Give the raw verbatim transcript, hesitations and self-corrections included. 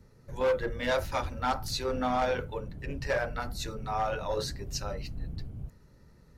Er wurde mehrfach national und international ausgezeichnet.